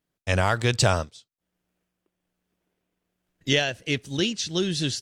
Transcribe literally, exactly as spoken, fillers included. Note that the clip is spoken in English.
and our good times. Yeah, if, if Leach loses